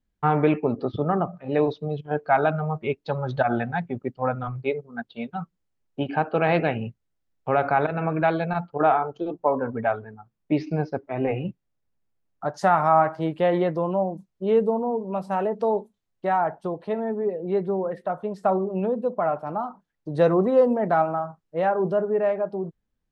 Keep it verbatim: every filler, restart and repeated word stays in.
हाँ बिल्कुल, तो सुनो ना, पहले उसमें जो है काला नमक एक चम्मच डाल लेना, क्योंकि थोड़ा नमकीन होना चाहिए ना, तीखा तो रहेगा ही। थोड़ा काला नमक डाल लेना, थोड़ा आमचूर पाउडर भी डाल देना पीसने से पहले ही। अच्छा हाँ ठीक है, ये दोनों ये दोनों मसाले तो क्या चोखे में भी, ये जो स्टफिंग था उनमें भी तो पड़ा था ना, तो जरूरी है इनमें डालना। यार उधर भी रहेगा तो